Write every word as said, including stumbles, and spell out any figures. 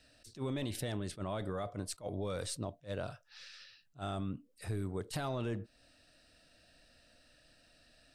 There were many families when I grew up, and it's got worse, not better, um, who were talented,